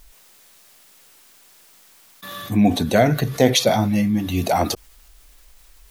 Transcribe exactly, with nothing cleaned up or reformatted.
We moeten duidelijke teksten aannemen die het aantal